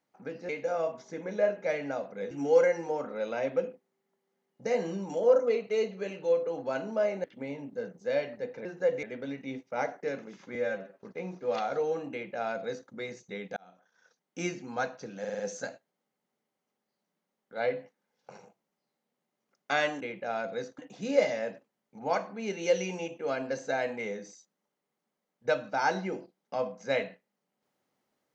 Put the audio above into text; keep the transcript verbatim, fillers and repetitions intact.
which data of similar kind of range, more and more reliable, then more weightage will go to one minus, which means the Z, the is the credibility factor which we are putting to our own data, risk-based data, is much less, right? And data risk. Here, what we really need to understand is the value of Z